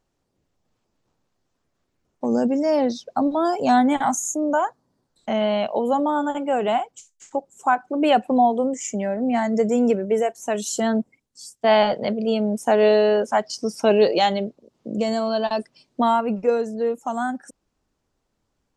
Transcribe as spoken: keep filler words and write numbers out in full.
Olabilir ama yani aslında e, o zamana göre çok farklı bir yapım olduğunu düşünüyorum. Yani dediğin gibi biz hep sarışın, işte ne bileyim sarı saçlı, sarı yani genel olarak mavi gözlü falan